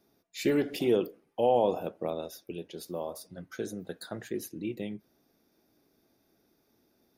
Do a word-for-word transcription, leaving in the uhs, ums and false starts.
She repealed all her brother's religious laws and imprisoned the country's leading